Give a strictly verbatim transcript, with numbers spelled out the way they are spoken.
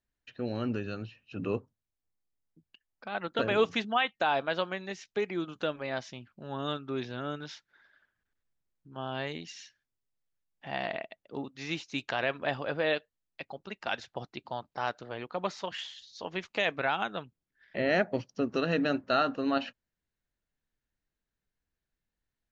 Acho que um ano, dois anos, judô. Cara, eu também, eu Tá. fiz Muay Thai, mais ou menos nesse período também, assim, um ano, dois anos, mas é, eu desisti, cara, é, é, é é complicado esporte de contato, velho, o cara só, só vive quebrado. É, pô, tô todo arrebentado, todo machucado.